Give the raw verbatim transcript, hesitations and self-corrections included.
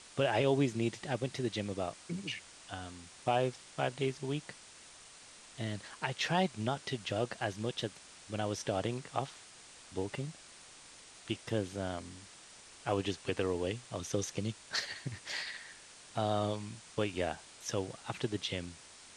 but I always needed, I went to the gym about um, five, five days a week. And I tried not to jog as much as when I was starting off bulking because um, I would just wither away. I was so skinny. um, but yeah, so after the gym,